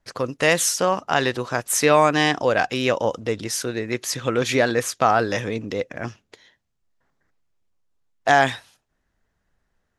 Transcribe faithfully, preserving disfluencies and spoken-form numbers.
al contesto, all'educazione. Ora, io ho degli studi di psicologia alle spalle, quindi... Eh, eh,